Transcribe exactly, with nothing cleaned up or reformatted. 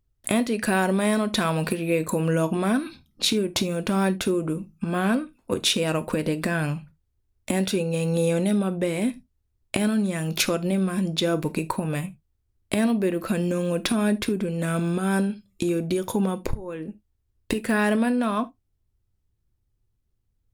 Ento i kare ma en otamo ki rye i kom lok man, ci otingo tong atudu man ocito kwede gang. Ento i nge ngiyone maber, en oniang cotne man jabu ki kome. En obedo ka nongo tong atudu nam man i odiko mapol. Pi kare manok,